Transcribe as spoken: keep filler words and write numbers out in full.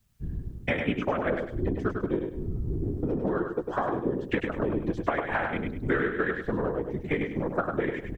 and each one has interpreted the word, the problems differently, despite having very, very similar educational foundation.